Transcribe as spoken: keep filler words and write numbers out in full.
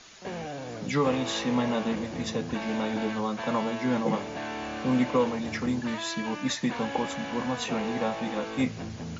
Giovanissima, è nata il ventisette gennaio del novantanove a Genova, un diploma in liceo linguistico, iscritta a un corso di formazione di grafica e